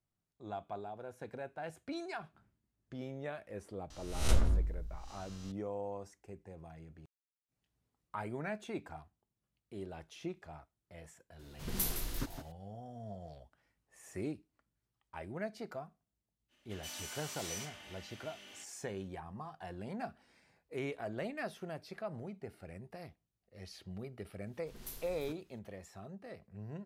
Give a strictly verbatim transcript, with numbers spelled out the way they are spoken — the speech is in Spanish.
La palabra secreta es piña. Piña es la palabra secreta. Adiós, que te vaya bien. Hay una chica y la chica es Elena. Oh, sí. Hay una chica y la chica es Elena. La chica se llama Elena. Y Elena es una chica muy diferente. Es muy diferente e interesante. Uh-huh.